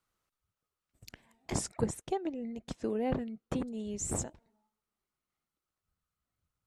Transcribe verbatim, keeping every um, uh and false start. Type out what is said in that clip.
Aseggas kamel nekk d urar n tinis.